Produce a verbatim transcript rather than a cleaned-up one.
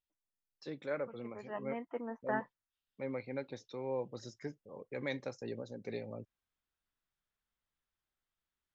Sí, claro, pues me porque pues imagino, me, realmente no me- está. me imagino que estuvo, pues es que obviamente hasta yo me sentiría mal.